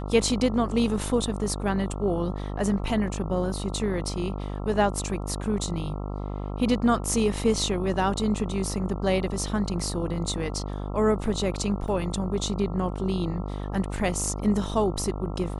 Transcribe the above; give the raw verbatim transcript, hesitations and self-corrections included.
Yet she did not leave a foot of this granite wall, as impenetrable as futurity, without strict scrutiny. He did not see a fissure without introducing the blade of his hunting sword into it, or a projecting point on which he did not lean and press in the hopes it would give